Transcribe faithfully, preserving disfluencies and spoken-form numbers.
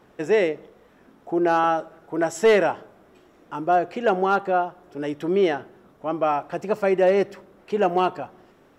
Ze, kuna, kuna sera ambayo kila mwaka tunaitumia kwamba katika faida yetu kila mwaka